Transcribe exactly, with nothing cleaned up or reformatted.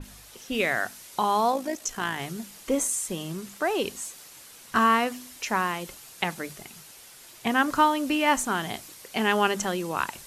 hear all the time this same phrase. I've tried everything, and I'm calling B S on it, and I want to tell you why.